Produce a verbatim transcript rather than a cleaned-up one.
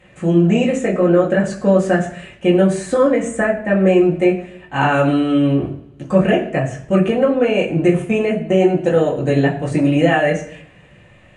fundirse con otras cosas que no son exactamente um, correctas? ¿Por qué no me defines dentro de las posibilidades